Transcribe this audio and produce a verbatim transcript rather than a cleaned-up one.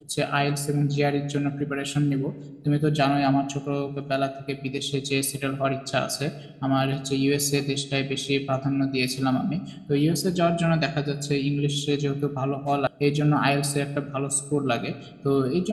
হচ্ছে আইএলটিএস এবং জিআরইর জন্য প্রিপারেশন নিব। তুমি তো জানোই আমার ছোটবেলা থেকে বিদেশে যে সেটেল হওয়ার ইচ্ছা আছে। আমার হচ্ছে ইউএসএ দেশটাই বেশি প্রাধান্য দিয়েছিলাম আমি। তো ইউএসএ যাওয়ার জন্য দেখা যাচ্ছে ইংলিশে যেহেতু ভালো হওয়া লাগে, এই জন্য আইএলটিএস একটা ভালো স্কোর লাগে। তো এই